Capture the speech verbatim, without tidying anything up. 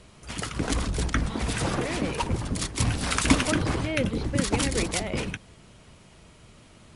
Dang. Of course you did. Just put it in every day.